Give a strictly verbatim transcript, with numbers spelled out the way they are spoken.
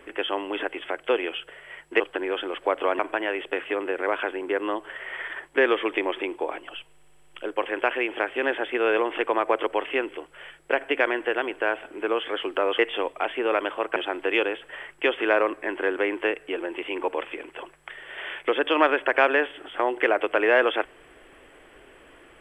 y que son muy satisfactorios, de obtenidos en los cuatro años de campaña de inspección de rebajas de invierno de los últimos cinco años. El porcentaje de infracciones ha sido del once coma cuatro por ciento, prácticamente la mitad de los resultados. De hecho, ha sido la mejor que los anteriores, que oscilaron entre el veinte y el veinticinco por ciento. Los hechos más destacables son que la totalidad de los